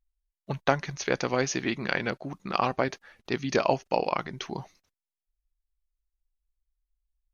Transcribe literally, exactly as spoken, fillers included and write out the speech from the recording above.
und dankenswerterweise wegen einer guten Arbeit der Wiederaufbauagentur.